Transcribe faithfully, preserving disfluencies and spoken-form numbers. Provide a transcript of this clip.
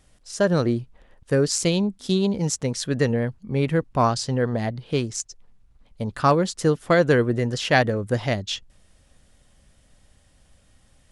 Suddenly, those same keen instincts within her made her pause in her mad haste, and cower still farther within the shadow of the hedge.